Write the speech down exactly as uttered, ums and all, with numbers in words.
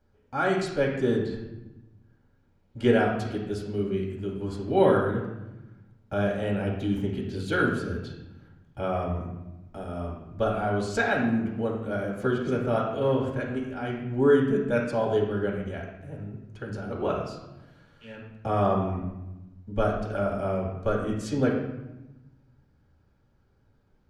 I expected Get Out to get this movie, this award, uh, and I do think it deserves it. Um, uh, but I was saddened when, uh, at first because I thought, oh, that me- I worried that that's all they were going to get, and turns out it was. Yeah. Um, but uh, uh, but it seemed like